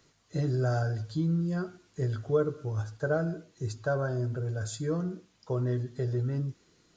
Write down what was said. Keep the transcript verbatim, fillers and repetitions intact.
En la alquimia, el cuerpo astral estaba en relación con el elemento.